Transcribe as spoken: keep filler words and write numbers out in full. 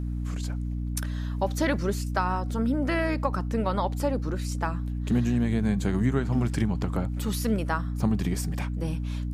부르자. 업체를 부릅시다. 좀 힘들 것 같은 거는 업체를 부릅시다. 김현주님에게는 저희가 위로의 선물을 드리면 어떨까요? 좋습니다. 선물 드리겠습니다. 네.